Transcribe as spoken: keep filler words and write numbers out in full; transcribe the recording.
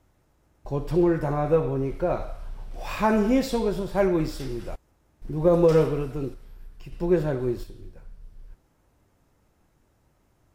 고통을 당하다 보니까 환희 속에서 살고 있습니다. 누가 뭐라 그러든 기쁘게 살고 있습니다.